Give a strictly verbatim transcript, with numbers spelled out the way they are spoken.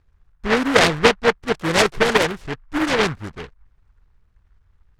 তৈরি আসবাবপত্র কেনার খেয়ালে আমি সত্যিই রোমাঞ্চিত।